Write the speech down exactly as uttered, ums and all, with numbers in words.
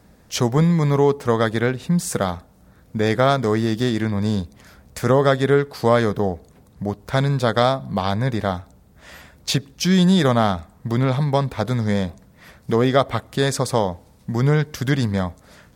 좁은 문으로 들어가기를 힘쓰라. 내가 너희에게 이르노니 들어가기를 구하여도 못하는 자가 많으리라. 집주인이 일어나 문을 한번 닫은 후에 너희가 밖에 서서 문을 두드리며